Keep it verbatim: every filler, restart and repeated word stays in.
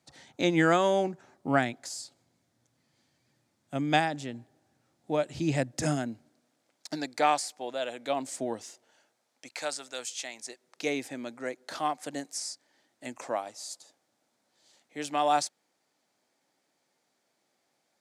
in your own ranks. Imagine what he had done and the gospel that had gone forth because of those chains. It gave him a great confidence in Christ. Here's my last